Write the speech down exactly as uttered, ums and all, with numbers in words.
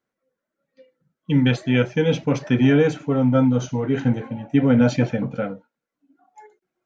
Investigaciones posteriores fueron dando su origen definitivo en Asia Central.